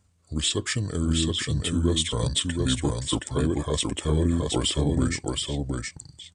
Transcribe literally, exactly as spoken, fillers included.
Reception areas Reception in two restaurants, two restaurants for private hospitality or celebration or celebrations.